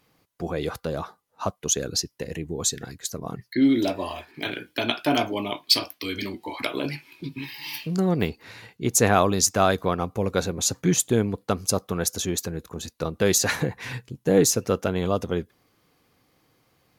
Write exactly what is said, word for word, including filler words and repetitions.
puheenjohtaja hattu siellä sitten eri vuosina, eikö sitä vaan? Kyllä vaan. Tänä, tänä vuonna sattui minun kohdalleni. No niin. Itsehän olin sitä aikoinaan polkaisemassa pystyyn, mutta sattuneesta syystä nyt, kun sitten on töissä, töissä tota niin, lautapelit